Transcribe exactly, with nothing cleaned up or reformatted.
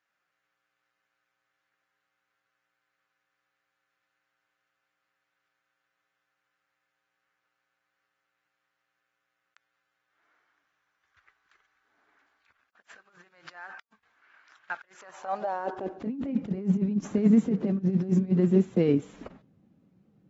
Passamos imediato à apreciação da ata trinta e três de vinte e seis de setembro de dois mil e dezesseis.